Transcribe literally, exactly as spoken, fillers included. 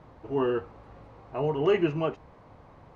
where I want to leave as much